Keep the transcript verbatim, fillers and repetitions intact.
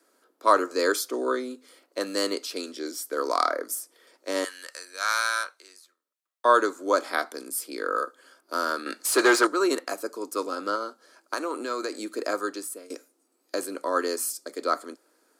part of their story, and then it changes their lives. And that is part of what happens here. Um, so there's a really an ethical dilemma. I don't know that you could ever just say, as an artist, like a document,